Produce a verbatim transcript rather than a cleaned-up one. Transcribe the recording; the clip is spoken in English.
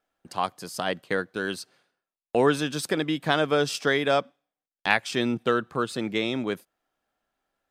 talk to side characters? Or is it just going to be kind of a straight up action third person game with